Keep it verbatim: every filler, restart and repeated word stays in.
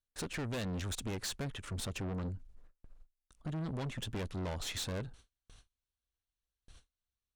Such revenge was to be expected from such a woman. "I do not want you to be at a loss," she said.